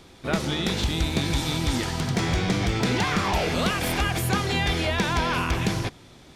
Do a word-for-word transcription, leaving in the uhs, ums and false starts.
различий. Оставь сомнения.